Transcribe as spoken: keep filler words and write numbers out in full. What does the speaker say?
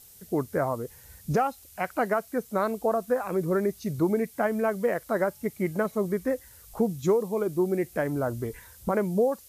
করতে হবে। জাস্ট একটা গাছকে স্নান করাতে আমি ধরে নিচ্ছি দু মিনিট টাইম লাগবে, একটা গাছকে কীটনাশক দিতে খুব জোর হলে দু মিনিট টাইম লাগবে। মানে মোট